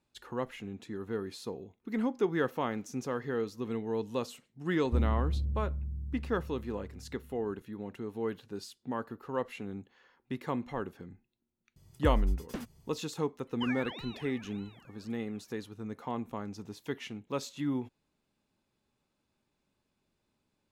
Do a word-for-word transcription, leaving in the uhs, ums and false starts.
corruption into your very soul. We can hope that we are fine since our heroes live in a world less real than ours, but be careful if you like and skip forward if you want to avoid this mark of corruption and become part of him. Yamendorf. Let's just hope that the mimetic contagion of his name stays within the confines of this fiction, lest you